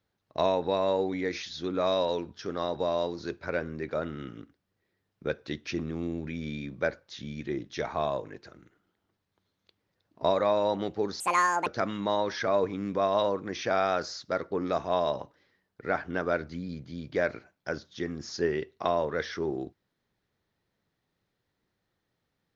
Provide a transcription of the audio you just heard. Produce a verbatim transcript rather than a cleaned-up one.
آوایش زلال چون آواز پرندگان و تک نوری بر تیر جهانتان. آرام و پرسلامت اما شاهین وار نشست بر قله ها، رهنوردی دیگر از جنس آرش و